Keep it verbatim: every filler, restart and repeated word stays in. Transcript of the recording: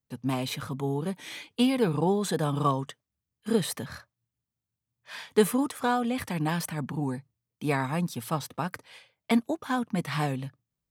dat meisje geboren, eerder roze dan rood, rustig. De vroedvrouw legt haar naast haar broer, die haar handje vastpakt en ophoudt met huilen.